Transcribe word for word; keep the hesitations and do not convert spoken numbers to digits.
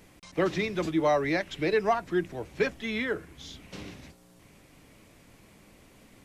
thirteen W R E X, made in Rockford for fifty years.